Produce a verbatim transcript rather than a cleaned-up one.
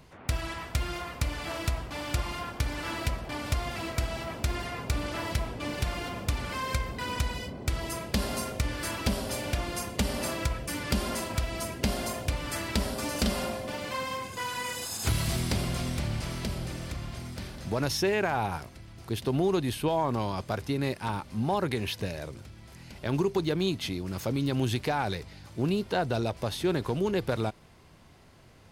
Buonasera, questo muro di suono appartiene a Morgenstern. È un gruppo di amici, una famiglia musicale, unita dalla passione comune per la